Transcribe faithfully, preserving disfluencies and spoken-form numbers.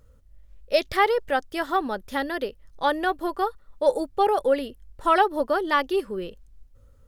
ଏଠାରେ ପ୍ରତ୍ୟହ ମଧ୍ୟାହ୍ନରେ ଅନ୍ନଭୋଗ ଓ ଉପରଓଳି ଫଳଭୋଗ ଲାଗି ହୁଏ ।